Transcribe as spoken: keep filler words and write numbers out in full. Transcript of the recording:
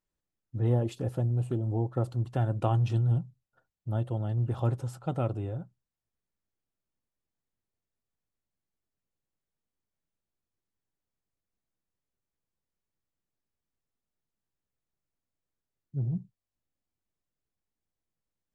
Veya işte efendime söyleyeyim Warcraft'ın bir tane dungeon'ı Knight Online'ın bir haritası kadardı ya. Hı hı.